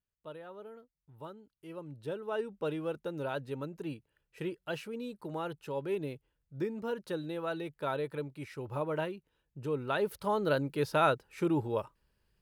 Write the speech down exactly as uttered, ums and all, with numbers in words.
पर्यावरण, वन एवं जलवायु परिवर्तन राज्य मंत्री श्री अश्विनी कुमार चौबे ने दिन भर चलने वाले कार्यक्रम की शोभा बढ़ाई, जो लाइफ़थॉन रन के साथ शुरू हुआ।